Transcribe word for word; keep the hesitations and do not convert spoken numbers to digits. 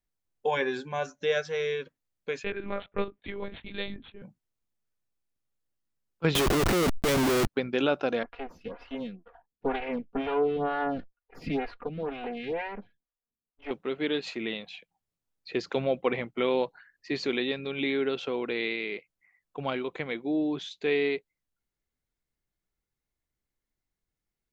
¿O eres más de hacer, pues eres más productivo en silencio? Pues yo creo que depende, depende de la tarea que esté haciendo. Por ejemplo, ah, si es como leer, yo prefiero el silencio. Si es como, por ejemplo, si estoy leyendo un libro sobre como algo que me guste,